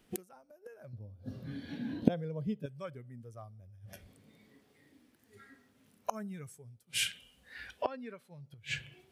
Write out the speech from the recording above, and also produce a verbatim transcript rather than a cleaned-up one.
Az ámenne nem van. Remélem a hited nagyobb, mint az ámenne. Annyira fontos. Annyira fontos.